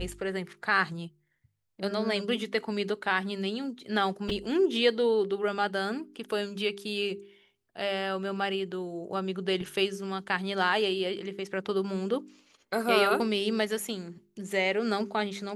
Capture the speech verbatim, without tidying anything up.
mês, por exemplo, carne. Eu não lembro de ter comido carne nenhum dia. Não, comi um dia do, do Ramadã, que foi um dia que é, o meu marido, o amigo dele, fez uma carne lá, e aí ele fez pra todo mundo. E aí eu Aham. comi, mas assim, zero, não, a gente não